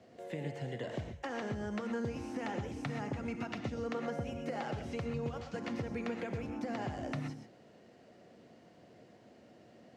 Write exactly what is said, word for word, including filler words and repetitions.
Finna turn it up. I'm Mona Lisa, Lisa, got me papi chulo mamacita, fixing you up like I'm serving margaritas.